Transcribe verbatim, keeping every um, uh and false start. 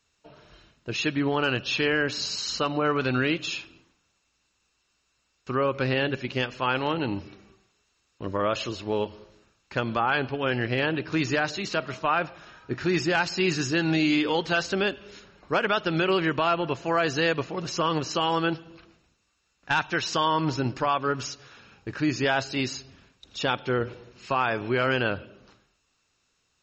There should be one on a chair somewhere within reach. Throw up a hand if you can't find one, and one of our ushers will come by and put one in your hand. Ecclesiastes chapter five. Ecclesiastes is in the Old Testament, right about the middle of your Bible, before Isaiah, before the Song of Solomon, after Psalms and Proverbs. Ecclesiastes chapter five. We are in a